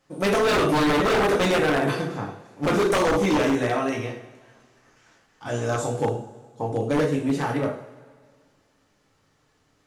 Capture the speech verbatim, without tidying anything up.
ไม่ต้องเลือกตัวเลยไม่ว่าจะไปเรียนอะไรมันจะต้องลงที่เหลืออยู่แล้วอะไรอย่างเงี้ยเออแล้วของผมของผมก็จะทิ้งวิชาที่แบบ